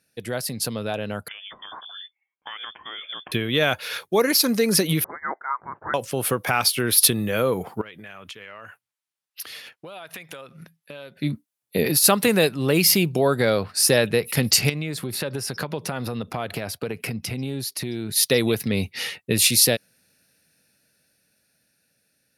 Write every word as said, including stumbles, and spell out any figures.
addressing some of that in our do. Yeah. What are some things that you feel helpful for pastors to know right now, J R? Well, I think the uh, it's something that Lacey Borgo said that continues. We've said this a couple of times on the podcast, but it continues to stay with me. Is she said,